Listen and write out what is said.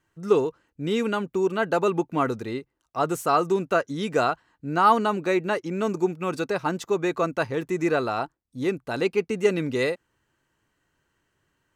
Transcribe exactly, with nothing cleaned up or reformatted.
ಮೊದ್ಲು ನೀವ್ ನಮ್ ಟೂರ್ನ ಡಬಲ್ ಬುಕ್ ಮಾಡುದ್ರಿ, ಅದ್ ಸಾಲ್ದೂಂತ ಈಗ ನಾವ್ ನಮ್ ಗೈಡ್ನ ಇನ್ನೊಂದ್ ಗುಂಪ್ನೋರ್ ಜೊತೆ ಹಂಚ್ಕೋಬೇಕು ಅಂತ ಹೇಳ್ತಿದೀರಲ, ಏನ್ ತಲೆಕೆಟ್ಟಿದ್ಯಾ ನಿಮ್ಗೆ?!